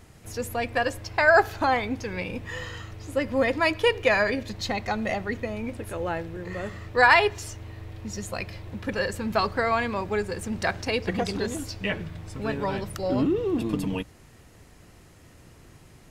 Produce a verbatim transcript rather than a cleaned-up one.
It's just like, that is terrifying to me. She's like, where'd my kid go? You have to check under everything. It's like a live Roomba. Right? He's just like, put a, some Velcro on him, or what is it, some duct tape, and he can just yeah, went roll the floor. Ooh. Just put some weight.